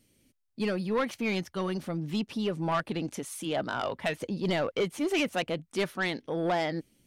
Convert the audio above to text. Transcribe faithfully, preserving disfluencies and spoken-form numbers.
you know, your experience going from V P of marketing to C M O, because, you know, it seems like it's like a different lens